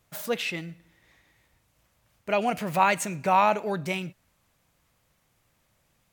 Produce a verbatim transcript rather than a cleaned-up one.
affliction, but I want to provide some God-ordained